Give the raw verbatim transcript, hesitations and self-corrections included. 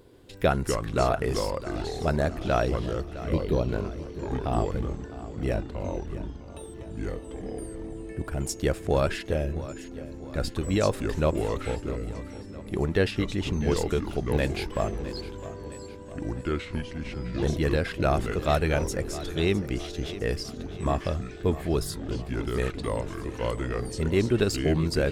Ganz, Ganz klar, klar ist, ist, wann er gleich, wann er gleich begonnen, begonnen haben wird. Du kannst dir vorstellen, dass du wie auf Knopfdruck die unterschiedlichen Muskelgruppen entspannst. Wenn dir der Schlaf gerade ganz extrem wichtig ist, mache bewusst mit, indem du das umsetzt